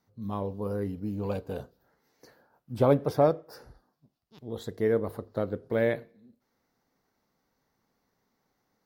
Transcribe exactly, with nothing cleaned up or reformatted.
malva i violeta. Ja l'any passat la sequera va afectar de ple